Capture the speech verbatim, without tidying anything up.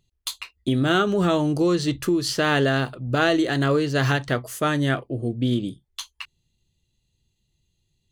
Imamu haongozi tu sala bali anaweza hata kufanya uhubiri.